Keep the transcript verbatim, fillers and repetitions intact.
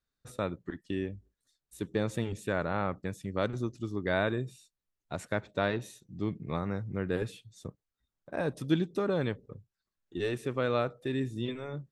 engraçado, porque você pensa em Ceará, pensa em vários outros lugares, as capitais do lá, né, Nordeste, são, é tudo litorâneo, pô. E aí você vai lá, Teresina.